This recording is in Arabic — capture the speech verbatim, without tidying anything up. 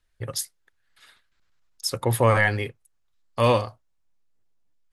اصلا الثقافة يعني. اه